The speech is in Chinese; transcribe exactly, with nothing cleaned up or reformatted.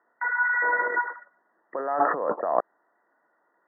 布拉克早